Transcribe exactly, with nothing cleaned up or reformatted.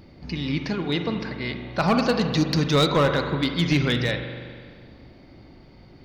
একটি lethal weapon থাকে, তাহলে তাদের যুদ্ধ জয় করাটা খুবই ইজি হয়ে যায়।